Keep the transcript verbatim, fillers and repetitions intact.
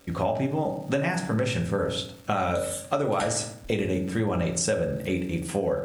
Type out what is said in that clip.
you call people, then ask permission first. Uh, otherwise, eight eight eight, three one eight, seven eight eight four